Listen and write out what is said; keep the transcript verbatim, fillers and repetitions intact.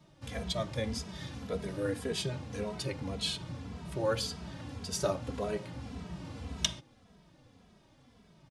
catch on things, but they're very efficient. They don't take much force to stop the bike.